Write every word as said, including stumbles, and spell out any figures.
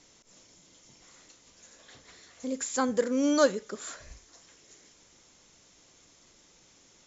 александр новиков